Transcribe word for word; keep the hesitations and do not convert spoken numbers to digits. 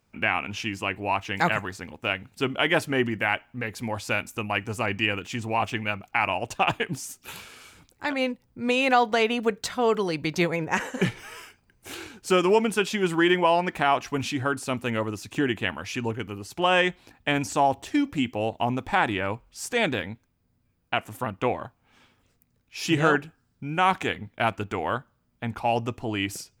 down, and she's like watching okay. every single thing. So I guess maybe that makes more sense than like this idea that she's watching them at all times. I mean, me, an old lady, would totally be doing that. So the woman said she was reading while on the couch when she heard something over the security camera. She looked at the display and saw two people on the patio standing at the front door. She yep. heard knocking at the door and called the police